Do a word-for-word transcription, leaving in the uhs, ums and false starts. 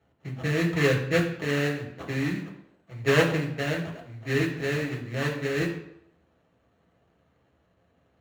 Continue to assist in speed, endure consent, engage there is no grace,